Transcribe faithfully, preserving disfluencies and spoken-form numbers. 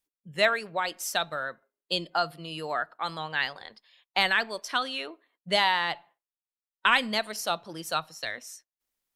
very white suburb in of New York on Long Island. And I will tell you that I never saw police officers